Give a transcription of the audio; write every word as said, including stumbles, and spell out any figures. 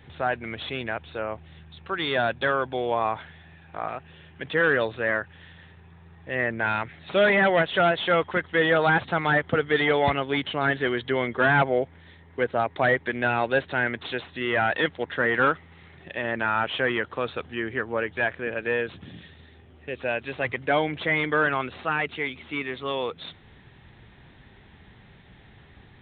side of the machine up, so it's pretty uh, durable uh, uh, materials there. And uh, so yeah, we'll try to show a quick video. Last time I put a video on the leach lines, it was doing gravel with a pipe, and now this time it's just the uh, infiltrator. And uh, I'll show you a close-up view here what exactly that is. It's uh, just like a dome chamber, and on the sides here you can see there's little